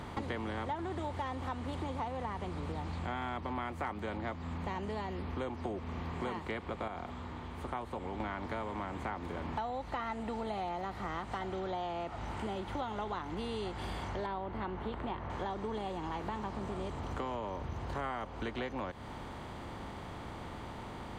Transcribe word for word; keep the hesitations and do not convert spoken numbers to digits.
เต็มเลยครับแล้วฤดูการทำพริกในใช้เวลากันกี่เดือนอ่าประมาณสามเดือนครับสามเดือนเริ่มปลูกเริ่มเก็บแล้วก็เข้าส่งโรงงานก็ประมาณสามเดือนแล้วการดูแลล่ะคะการดูแลในช่วงระหว่างที่เราทำพริกเนี่ยเราดูแลอย่างไรบ้างคะคุณพินิจก็ถ้าเล็กๆหน่อย